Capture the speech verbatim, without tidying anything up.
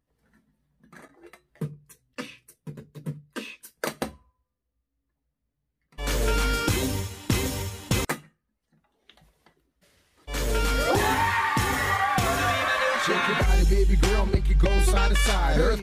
Shake your body, baby girl, make it go side to side. Earth